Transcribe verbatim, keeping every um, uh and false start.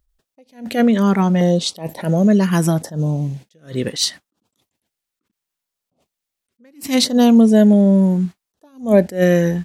و کم کم این آرامش در تمام لحظاتمون جاری بشه. مدیتیشن امروزمون در مورد